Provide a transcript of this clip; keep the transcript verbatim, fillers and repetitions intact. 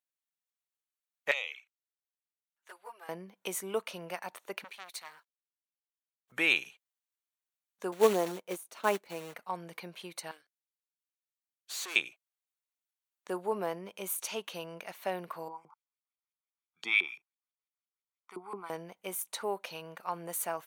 A. The woman is looking at the computer. B. The woman is typing on the computer. C. The woman is taking a phone call. D. The woman is talking on the cell